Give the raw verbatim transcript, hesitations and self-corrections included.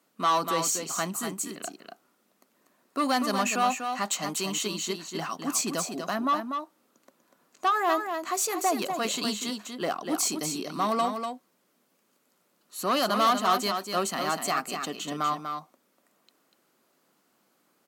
猫最喜欢自己了。不管怎么说，它曾经是一只了不起的虎斑猫，当然，它现在也会是一只了不起的野猫喽。所有的猫小姐都想要嫁给这只猫。